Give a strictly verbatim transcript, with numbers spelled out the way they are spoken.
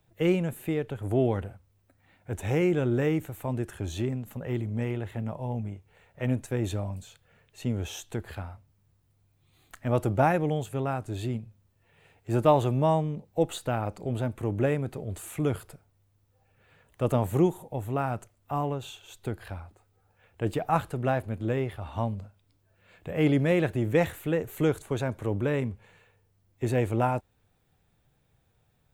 eenenveertig woorden. Het hele leven van dit gezin van Elimelech en Naomi en hun twee zoons zien we stuk gaan. En wat de Bijbel ons wil laten zien, is dat als een man opstaat om zijn problemen te ontvluchten, dat dan vroeg of laat alles stuk gaat. Dat je achterblijft met lege handen. De Elimelech die wegvlucht voor zijn probleem is even later